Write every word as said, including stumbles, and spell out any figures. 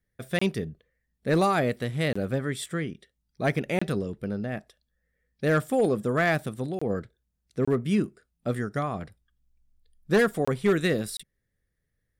have fainted. They lie at the head of every street, like an antelope in a net. They are full of the wrath of the Lord, the rebuke of your God. Therefore hear this,